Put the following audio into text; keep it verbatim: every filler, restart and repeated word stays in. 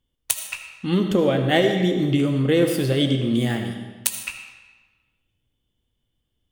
Mto wa Naili ndio mrefu zaidi duniani.